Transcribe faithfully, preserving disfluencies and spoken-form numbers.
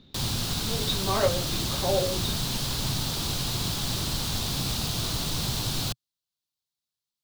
Tomorrow will be cold.